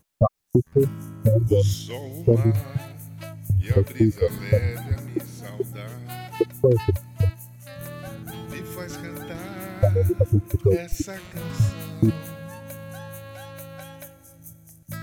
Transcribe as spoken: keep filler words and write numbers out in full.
O sol vai e a brisa leve a me saudar me faz cantar essa canção.